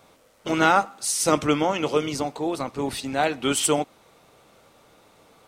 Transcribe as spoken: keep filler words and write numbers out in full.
On a simplement une remise en cause un peu au final de ce